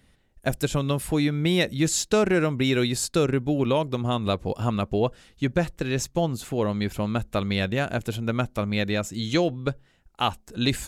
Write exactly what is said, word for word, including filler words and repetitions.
Eftersom de får ju mer, ju större de blir och ju större bolag de handlar på, hamnar på, ju bättre respons får de ju från metal media, eftersom det är metal medias jobb att lyfta